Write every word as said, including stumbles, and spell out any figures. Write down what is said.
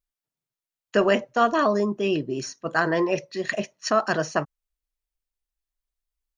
Dywedodd Alun Davies bod angen edrych eto ar y safle